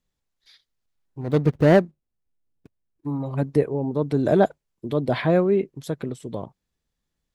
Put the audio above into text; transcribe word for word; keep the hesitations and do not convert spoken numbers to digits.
مضاد اكتئاب، مهدئ ومضاد للقلق، مضاد حيوي، مسكن للصداع.